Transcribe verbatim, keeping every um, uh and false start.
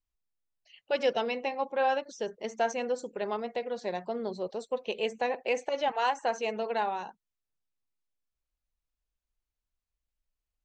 Pues yo también tengo pruebas de que usted está siendo supremamente grosera con nosotros porque esta, esta llamada está siendo grabada.